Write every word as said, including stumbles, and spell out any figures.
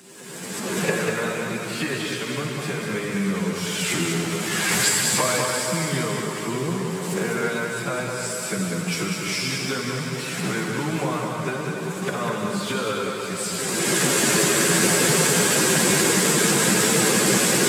Ve bu madde yalnızca